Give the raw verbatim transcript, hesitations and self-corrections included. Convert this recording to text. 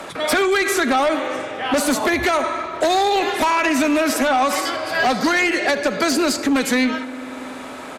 Two weeks ago, Mister Speaker, all parties in this House agreed at the Business Committee